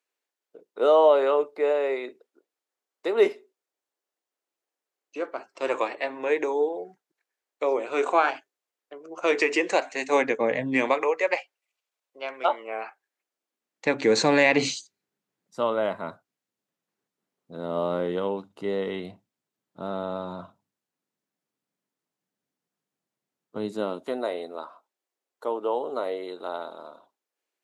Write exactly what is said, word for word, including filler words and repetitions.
Rồi, ok. Tiếp đi. Tiếp à? Thôi được rồi, em mới đố câu này hơi khoai. Em hơi chơi chiến thuật, thế thôi được rồi, em nhường bác đố tiếp đây. Anh em mình à. uh, theo kiểu Sole đi. Sole hả? Rồi, ok. À, bây giờ cái này là câu đố này là